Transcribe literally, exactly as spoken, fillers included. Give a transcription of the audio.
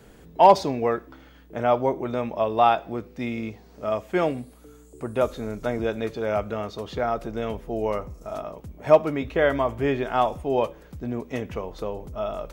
Awesome work, and I work with them a lot with the uh, film production and things of that nature that I've done. So shout out to them for uh, helping me carry my vision out for the new intro. So uh,